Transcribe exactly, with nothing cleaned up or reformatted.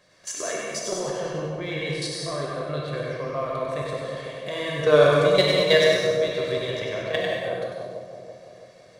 Slight distortion, really slight, I'm not sure, sure no, I don't think so. And uh, vignetting, yes, a bit of vignetting, okay?